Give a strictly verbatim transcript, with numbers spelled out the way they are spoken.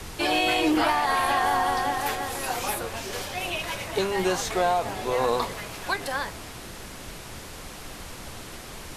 In the scrapbook. We're done.